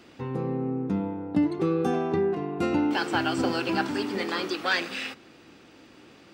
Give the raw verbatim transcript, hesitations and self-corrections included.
Outside also loading up, leaving the ninety-one.